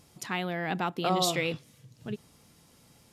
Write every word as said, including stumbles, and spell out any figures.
Tyler about the industry. Oh. What do you